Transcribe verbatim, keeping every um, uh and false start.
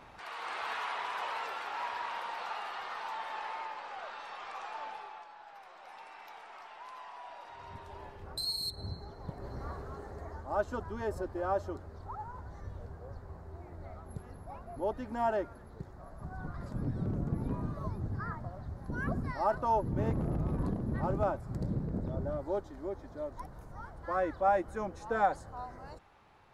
Աշոտ, դու ես հտե, Աշոտ։ Մոտիկ նարեք։ Արտո, մեկ, հարված։ Լավ, ոչինչ, ոչինչ, Արտո։ Պայ, պայ, ծյոմ, չտաս։